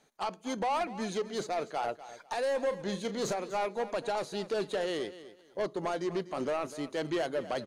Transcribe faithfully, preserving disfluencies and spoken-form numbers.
अब की बार बीजेपी सरकार, अरे वो बीजेपी सरकार को पचास सीटें चाहिए और तुम्हारी भी पंद्रह सीटें भी अगर बच